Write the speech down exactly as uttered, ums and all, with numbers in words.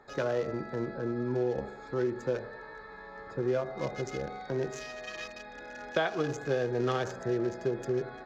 escalate and, and, and morph through to to the opposite. And it's that was the, the nicety was to, to